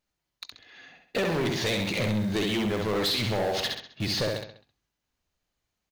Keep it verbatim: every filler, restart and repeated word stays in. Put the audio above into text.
Everything in the universe evolved, he said.